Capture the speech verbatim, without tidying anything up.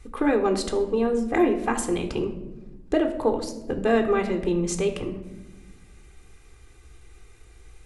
The crow once told me I was very fascinating, but of course the bird might have been mistaken.